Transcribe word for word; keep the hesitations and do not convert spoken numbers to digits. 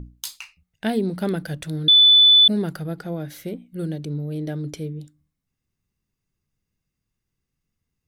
Ayi Mukama Katonda, kuuma Kabaka waffe Ronald Muwenda Mutebi.